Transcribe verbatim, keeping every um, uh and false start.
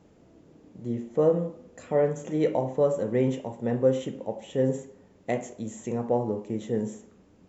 the firm currently offers a range of membership options at its Singapore locations